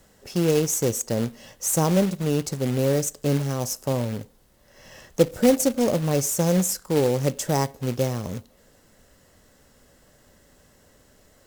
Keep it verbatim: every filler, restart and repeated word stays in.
P A system summoned me to the nearest in-house phone. The principal of my son's school had tracked me down.